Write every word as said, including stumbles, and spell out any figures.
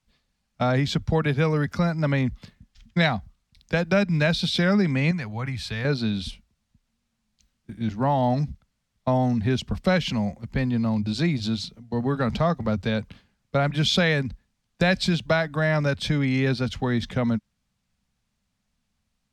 Uh, he supported Hillary Clinton. I mean, now, that doesn't necessarily mean that what he says is is wrong on his professional opinion on diseases, but we're going to talk about that. But I'm just saying that's his background. That's who he is. That's where he's coming.